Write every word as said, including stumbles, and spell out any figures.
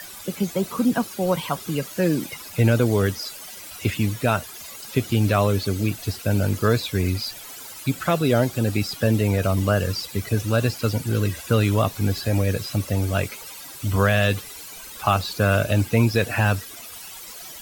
because they couldn't afford healthier food. In other words, if you've got fifteen dollars a week to spend on groceries, you probably aren't going to be spending it on lettuce because lettuce doesn't really fill you up in the same way that something like bread, pasta, and things that have